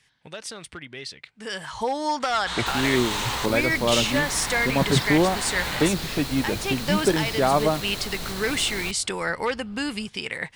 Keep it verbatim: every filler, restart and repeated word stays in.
Well, that sounds pretty basic. Hold on, Connor. We're just starting to scratch the surface. I take those items with me to the grocery store or the movie theater.